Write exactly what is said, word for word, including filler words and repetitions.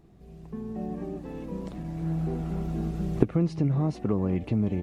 The Princeton Hospital Aid Committee